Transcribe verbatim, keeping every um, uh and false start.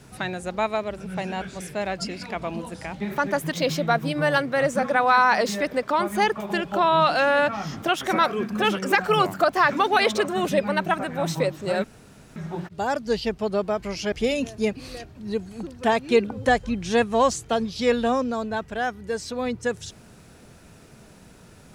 Fajna zabawa, bardzo fajna atmosfera, ciekawa muzyka. Fantastycznie się bawimy. Landberry zagrała świetny koncert, tylko e, troszkę ma, trosz, za krótko, tak, mogła jeszcze dłużej, bo naprawdę było świetnie. Bardzo się podoba, proszę, pięknie, Takie, taki drzewostan, zielono, naprawdę słońce.